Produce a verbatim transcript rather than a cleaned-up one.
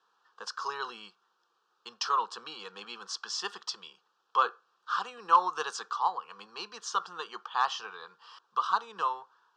that's clearly internal to me and maybe even specific to me. But how do you know that it's a calling? I mean, maybe it's something that you're passionate in, but how do you know